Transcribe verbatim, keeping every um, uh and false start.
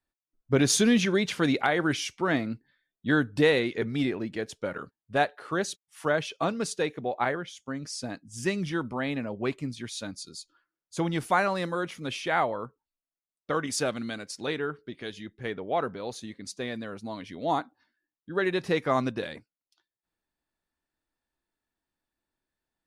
But as soon as you reach for the Irish Spring, your day immediately gets better. That crisp, fresh, unmistakable Irish Spring scent zings your brain and awakens your senses. So when you finally emerge from the shower, thirty-seven minutes later, because you pay the water bill so you can stay in there as long as you want, you're ready to take on the day.